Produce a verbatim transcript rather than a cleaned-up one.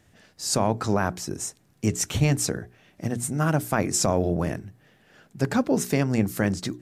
Saul collapses. It's cancer, and it's not a fight Saul will win. The couple's family and friends do